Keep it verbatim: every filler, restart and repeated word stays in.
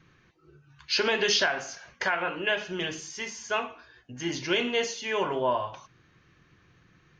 Chemin de Chals, quarante-neuf mille six cent dix Druigné-sur-Loire